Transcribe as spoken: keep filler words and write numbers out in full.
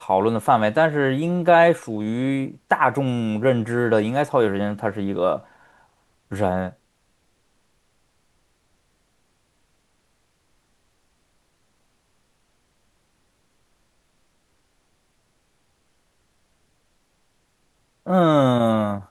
讨论的范围，但是应该属于大众认知的，应该超级时间它是一个人。嗯，